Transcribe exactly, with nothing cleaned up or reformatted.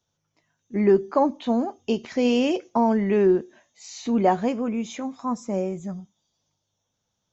Le canton est créé en le sous la Révolution française.